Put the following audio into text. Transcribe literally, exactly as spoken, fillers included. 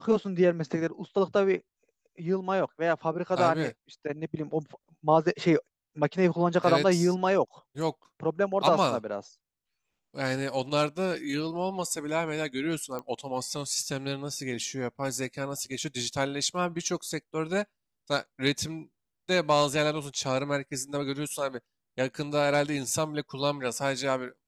bakıyorsun diğer mesleklere ustalıkta bir yığılma yok veya fabrikada Abi. hani işte ne bileyim o malze şey makineyi kullanacak adamda Evet. yığılma yok. Yok. Problem orada aslında Ama biraz. yani onlarda yığılma olmasa bile mesela görüyorsun abi, otomasyon sistemleri nasıl gelişiyor, yapay zeka nasıl gelişiyor, dijitalleşme abi birçok sektörde mesela üretimde bazı yerlerde olsun çağrı merkezinde görüyorsun abi yakında herhalde insan bile kullanmayacağız. Sadece abi